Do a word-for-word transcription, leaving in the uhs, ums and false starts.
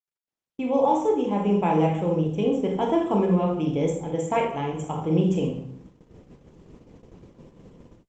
He will also be having bilateral meetings with other Commonwealth leaders on the sidelines of the meeting.